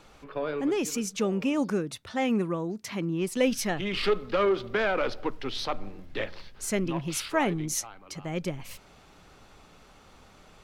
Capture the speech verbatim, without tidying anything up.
And this is John Gielgud playing the role ten years later. He should those bearers put to sudden death, sending his friends to their death.